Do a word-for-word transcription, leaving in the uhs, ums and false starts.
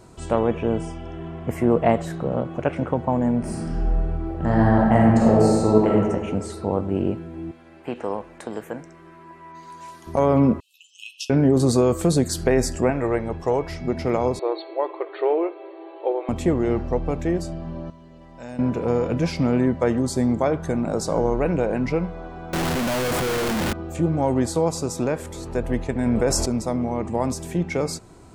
storages, if you add uh, protection components, uh, and also living sections for the people to live in. Um, It uses a physics-based rendering approach which allows us more control over material properties, and uh, additionally, by using Vulkan as our render engine, we now have a few more resources left that we can invest in some more advanced features.